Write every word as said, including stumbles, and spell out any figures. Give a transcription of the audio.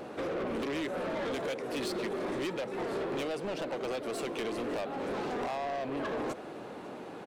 В других легкоатлетических видах невозможно показать высокий результат. А